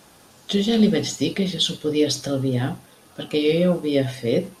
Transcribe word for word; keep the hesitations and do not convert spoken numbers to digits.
Jo ja li vaig dir que ja s'ho podia estalviar, perquè jo ja ho havia fet.